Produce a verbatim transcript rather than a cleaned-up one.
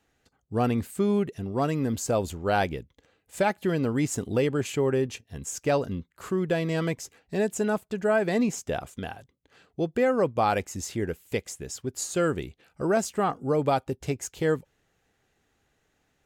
running food and running themselves ragged. Factor in the recent labor shortage and skeleton crew dynamics, and it's enough to drive any staff mad. Well, Bear Robotics is here to fix this with Servy, a restaurant robot that takes care of